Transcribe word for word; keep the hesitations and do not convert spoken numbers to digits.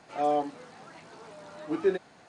Um, within